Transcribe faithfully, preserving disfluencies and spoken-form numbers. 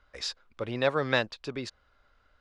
but he never meant to be